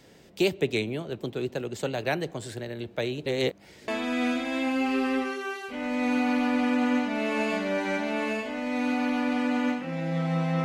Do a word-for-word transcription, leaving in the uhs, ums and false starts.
que es pequeño desde el punto de vista de lo que son las grandes concesionarias en el país. Eh,